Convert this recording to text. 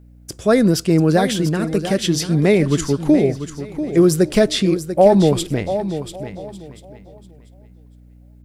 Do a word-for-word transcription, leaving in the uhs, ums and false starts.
play in this game was actually not the catches he made, which were cool. It was the catch he almost made.